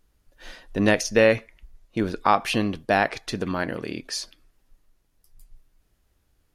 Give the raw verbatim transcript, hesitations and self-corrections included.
The next day, he was optioned back to the minor leagues.